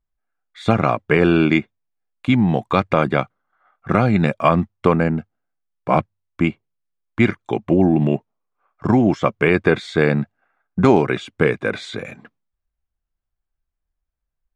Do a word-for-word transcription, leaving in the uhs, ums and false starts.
Sara Pelli, Kimmo Kataja, Raine Anttonen, Pappi, Pirkko Pulmu, Ruusa Petersen, Doris Petersen.